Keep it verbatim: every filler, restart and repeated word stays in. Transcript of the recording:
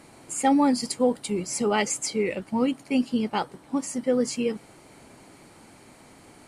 Someone to talk to so as to avoid thinking about the possibility of